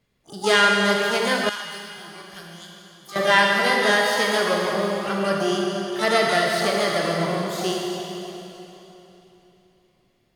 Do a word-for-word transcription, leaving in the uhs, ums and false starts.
ꯌꯥꯝꯅ ꯈꯦꯟꯅꯕ ꯎꯕ ꯐꯪꯏ꯫ ꯖꯒꯥ ꯈꯔꯗ ꯁꯦꯠꯅꯕ ꯃꯑꯣꯡ ꯑꯃꯗꯤ ꯈꯔꯗ ꯁꯦꯠꯅꯗꯕ ꯃꯑꯣꯡꯁꯤ